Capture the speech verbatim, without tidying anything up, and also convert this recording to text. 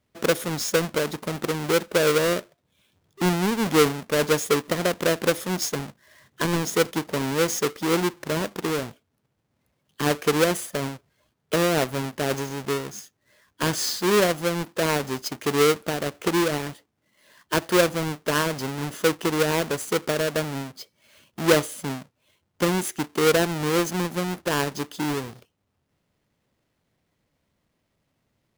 própria função, pode compreender qual é, e ninguém pode aceitar a própria função, a não ser que conheça o que ele próprio é. A criação é a vontade de Deus. A sua vontade te criou para criar. A tua vontade não foi criada separadamente. E assim, tens que ter a mesma vontade que Ele.